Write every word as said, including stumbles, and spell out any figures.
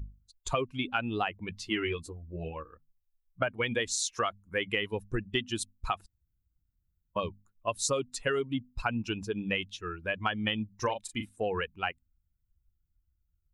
totally unlike materials of war. But when they struck, they gave off prodigious puffs of smoke, of so terribly pungent in nature that my men dropped before it like